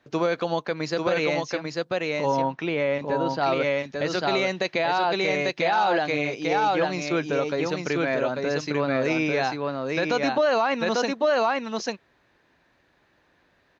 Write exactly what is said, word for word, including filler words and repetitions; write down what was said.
tuve como que mis experiencias, como que mis experiencias con clientes, tú sabes, clientes, esos clientes que, esos clientes que, que hablan, que, que, que hablan, yo me insulto lo que dicen primero, antes de decir buenos días, de todo tipo de vainas, de todo tipo de vainas, no sé.